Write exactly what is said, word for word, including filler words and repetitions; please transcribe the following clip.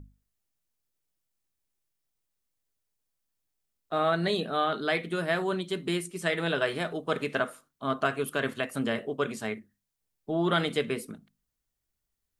आ, नहीं, लाइट जो है वो नीचे बेस की साइड में लगाई है, ऊपर की तरफ, अ, ताकि उसका रिफ्लेक्शन जाए ऊपर की साइड, पूरा नीचे बेस में।